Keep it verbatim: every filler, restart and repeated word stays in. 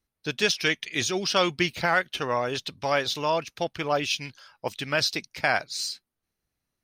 The district is also be characterized by its large population of domestic cats.